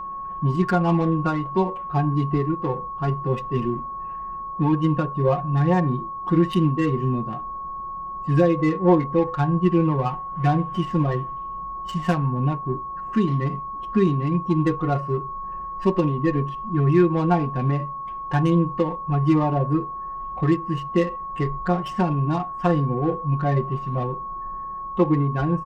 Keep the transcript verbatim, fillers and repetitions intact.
身近な問題と感じていると回答している。老人たちは悩み苦しんでいるのだ。取材で多いと感じるのは団地住まい、資産もなく低い、ね、低い年金で暮らす、外に出る余裕もないため他人と交わらず孤立して結果悲惨な最後を迎えてしまう。特に男